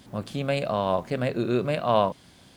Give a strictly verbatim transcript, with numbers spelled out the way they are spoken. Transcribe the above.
หัวขี้ไม่ออกใช่ไหมอือๆไม่ออก